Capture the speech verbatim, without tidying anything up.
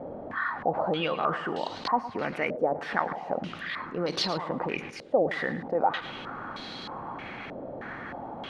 我朋友告诉我，他喜欢在家跳绳，因为跳绳可以瘦身，对吧？